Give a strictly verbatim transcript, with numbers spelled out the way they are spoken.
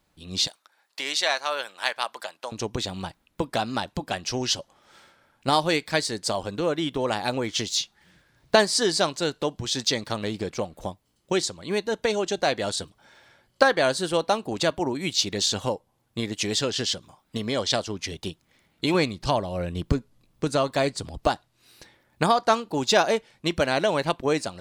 影响，跌下来他会很害怕，不敢动作，不想买，不敢买，不敢出手，然后会开始找很多的利多来安慰自己。但事实上，这都不是健康的一个状况。为什么？因为这背后就代表什么？代表的是说，当股价不如预期的时候，你的决策是什么？你没有下出决定，因为你套牢了，你不不知道该怎么办。然后当股价，哎，你本来认为它不会涨的